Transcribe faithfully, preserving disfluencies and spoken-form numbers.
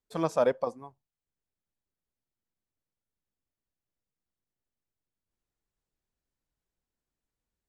Son las arepas, ¿no?